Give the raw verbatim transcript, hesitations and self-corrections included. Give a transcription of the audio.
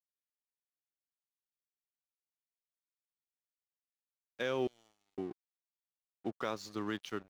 É o, o caso do Richard